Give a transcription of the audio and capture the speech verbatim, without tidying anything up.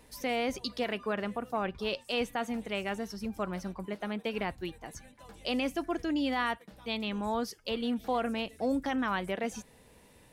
ustedes y que recuerden por favor que estas entregas de estos informes son completamente gratuitas. En esta oportunidad tenemos el informe Un Carnaval de Resistencia